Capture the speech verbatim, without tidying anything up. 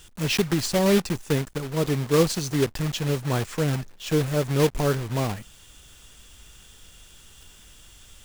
I should be sorry to think that what engrosses the attention of my friend should have no part of mine.